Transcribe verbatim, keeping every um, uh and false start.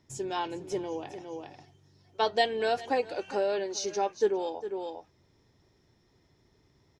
amount of dinnerware. But then an earthquake occurred and she dropped it all.